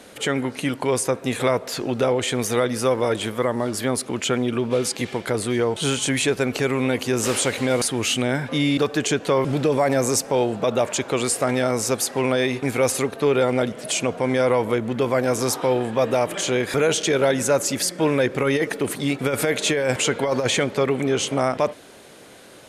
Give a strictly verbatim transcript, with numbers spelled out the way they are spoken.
W ciągu kilku ostatnich lat udało się zrealizować w ramach Związku Uczelni Lubelskich pokazują, że rzeczywiście ten kierunek jest ze wszech miar słuszny i dotyczy to budowania zespołów badawczych, korzystania ze wspólnej infrastruktury analityczno-pomiarowej, budowania zespołów badawczych, wreszcie realizacji wspólnej projektów i w efekcie przekłada się to również na